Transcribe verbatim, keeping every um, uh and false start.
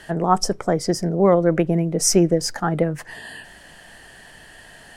And lots of places in the world are beginning to see this kind of